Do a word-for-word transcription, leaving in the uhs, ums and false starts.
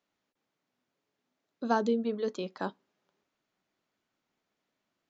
Vado in biblioteca.